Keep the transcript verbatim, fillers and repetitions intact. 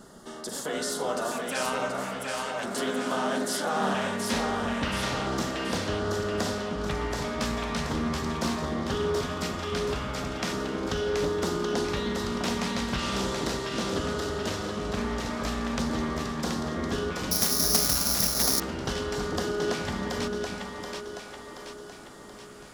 to face what I've done and do my time.